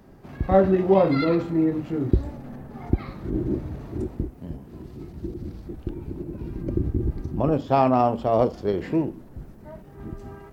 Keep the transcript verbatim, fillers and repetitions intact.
Hardly one knows me in truth. Manushyanam sahasreshu